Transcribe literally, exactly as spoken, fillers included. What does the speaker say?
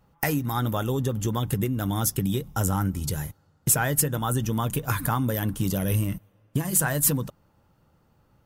ऐ ईमान वालों, जब जुमा के दिन नमाज के लिए अजान दी जाए। इस आयत से नमाज जुमा के अहकाम बयान किए जा रहे हैं। यहाँ इस आयत से